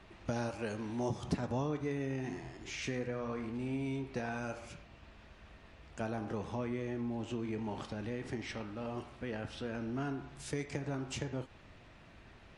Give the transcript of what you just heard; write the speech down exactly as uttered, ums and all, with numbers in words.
بر محتوای شعر آیینی در قلمروهای موضوعی مختلف انشالله بیفزایند. من فکر کردم چه به